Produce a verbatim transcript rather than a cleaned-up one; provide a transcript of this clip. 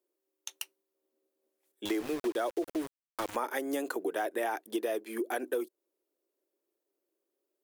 lemu guda uku amma an yanka guda ɗaya gida biyu an ɗauki